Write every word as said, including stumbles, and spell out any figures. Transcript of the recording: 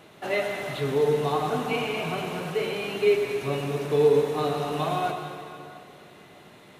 जो मांगे हम देंगे, हमको अमान